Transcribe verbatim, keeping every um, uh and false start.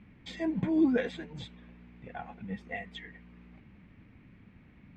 "Simple lessons," the alchemist answered.